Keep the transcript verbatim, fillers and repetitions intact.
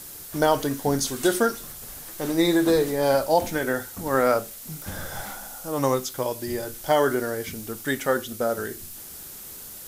mounting points were different, and it needed a uh, alternator, or a, I don't know what it's called, the uh, power generation to recharge the battery.